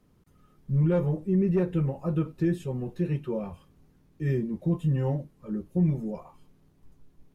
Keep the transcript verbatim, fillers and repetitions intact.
Nous l'avons immédiatement adopté sur mon territoire, et nous continuons à le promouvoir.